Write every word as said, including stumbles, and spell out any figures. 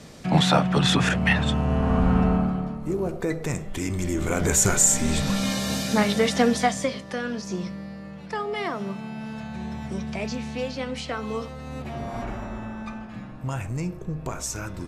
responsável pelo sofrimento. Eu até tentei me livrar dessa cisma. Nós dois estamos se acertando, Zia. Então mesmo. Até de feio já me chamou. Mas nem com o passar do